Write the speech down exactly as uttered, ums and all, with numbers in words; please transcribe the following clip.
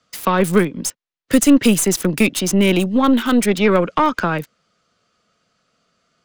five rooms, putting pieces from Gucci's nearly one hundred year old archive